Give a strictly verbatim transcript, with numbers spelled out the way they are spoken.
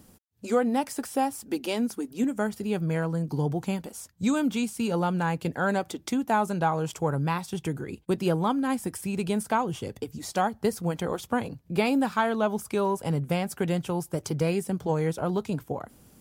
Your next success begins with University of Maryland Global Campus. U M G C alumni can earn up to two thousand dollars toward a master's degree with the Alumni Succeed Again Scholarship if you start this winter or spring. Gain the higher level skills and advanced credentials that today's employers are looking for.